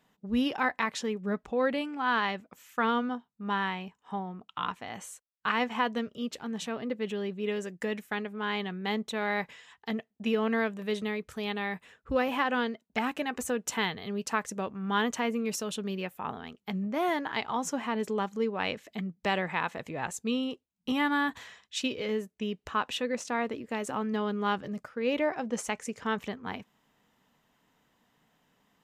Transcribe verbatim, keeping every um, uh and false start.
We are actually reporting live from my home office. I've had them each on the show individually. Vito is a good friend of mine, a mentor, and the owner of the Visionary Planner, who I had on back in episode ten, and we talked about monetizing your social media following. And then I also had his lovely wife and better half, if you ask me, Anna. She is the pop sugar star that you guys all know and love and the creator of The Sexy Confident Life.